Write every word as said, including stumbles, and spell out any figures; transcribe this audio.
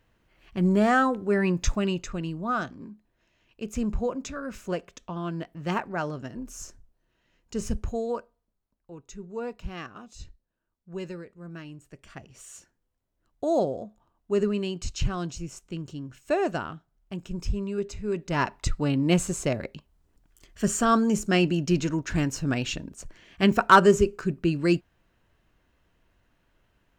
And now we're in twenty twenty-one, it's important to reflect on that relevance to support or to work out whether it remains the case, or whether we need to challenge this thinking further and continue to adapt where necessary. For some, this may be digital transformations, and for others, it could be re-